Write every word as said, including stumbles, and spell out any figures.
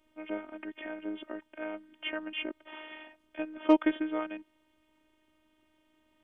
under Canada's um, chairmanship, and the focus is on